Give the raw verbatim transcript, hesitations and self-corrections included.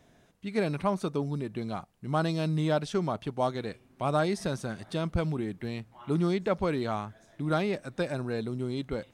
ပြီးခဲ့တဲ့၂၀၁၃ခုနှစ်အတွင်းကမြန်မာနိုင်ငံနေရာတချို့မှာဖြစ်ပွားခဲ့တဲ့ဘာသာရေးဆန်ဆန်အကြမ်းဖက်မှုတွေအတွင်းလုံခြုံရေးတပ်ဖွဲ့တွေဟာလူတိုင်းရဲ့အသက်အန္တရာယ်လုံခြုံရေးအတွက်